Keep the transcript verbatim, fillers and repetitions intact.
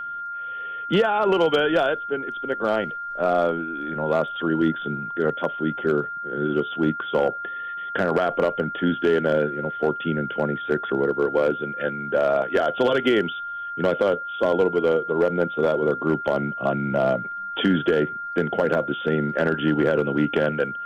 Yeah, a little bit. Yeah, it's been it's been a grind. Uh, you know, last three weeks and get a tough week here this week. So, kind of wrap it up on Tuesday in a you know fourteen and twenty-six or whatever it was. And and uh, yeah, it's a lot of games. You know, I thought saw a little bit of the, the remnants of that with our group on on uh, Tuesday. Didn't quite have the same energy we had on the weekend, and